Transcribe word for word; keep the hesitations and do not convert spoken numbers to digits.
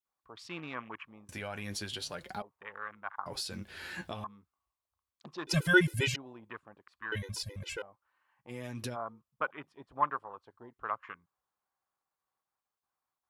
proscenium, which means the audience is just like out there in the house, and um, it's, it's a very visually different experience seeing the show. And um, but it's it's wonderful. It's a great production.